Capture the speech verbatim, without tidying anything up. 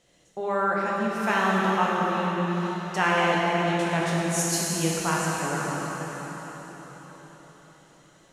Or have you found autoimmune diet and introductions to be a classic